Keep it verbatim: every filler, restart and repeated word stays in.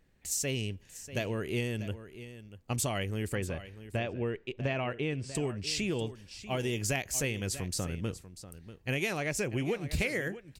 same, same that were in, that were in I'm sorry, let me rephrase that. Sorry, rephrase that, that were that, that are in that Sword, are and Shield, Sword and Shield are the exact same, the exact as from Sun and Moon. From Sun and Moon. And again, like I said, and we, again, wouldn't like I said we wouldn't